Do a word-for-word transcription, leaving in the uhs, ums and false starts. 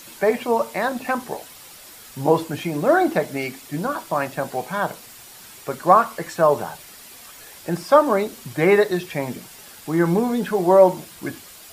facial, and temporal. Most machine learning techniques do not find temporal patterns, but Groq excels at it. In summary, data is changing. We are moving to a world with